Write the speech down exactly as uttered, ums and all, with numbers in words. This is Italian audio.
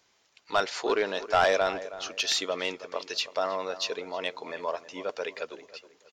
Malfurion e Tyrande successivamente parteciparono alla cerimonia commemorativa per i caduti.